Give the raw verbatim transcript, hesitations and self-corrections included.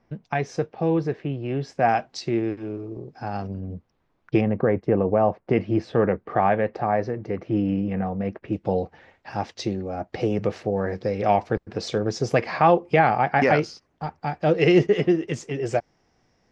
I suppose if he used that to um, gain a great deal of wealth, did he sort of privatize it? Did he, you know, make people have to uh, pay before they offered the services? Like how? Yeah, I, I, Yes. I, I, I is, is is that